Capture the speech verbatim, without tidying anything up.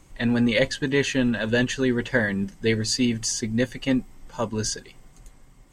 and when the expedition eventually returned, they received significant publicity.